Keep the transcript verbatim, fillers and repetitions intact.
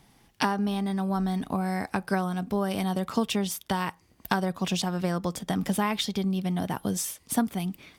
a man and a woman or a girl and a boy in other cultures that other cultures have available to them, because I actually didn't even know that was something